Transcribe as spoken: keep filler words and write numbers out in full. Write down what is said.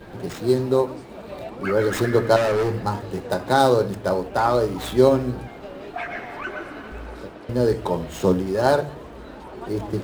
tejiendo y vaya siendo cada vez más destacado en esta octava edición de consolidar este